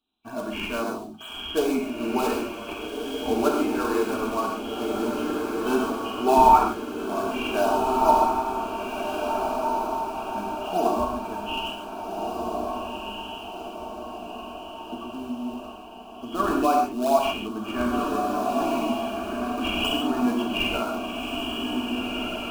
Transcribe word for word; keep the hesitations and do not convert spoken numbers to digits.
have a chef say what, or what the area that I want to stay into. This fly uh, shall hop and pull up against the very light wash of the magenta and the green, which is the green that's in shadow.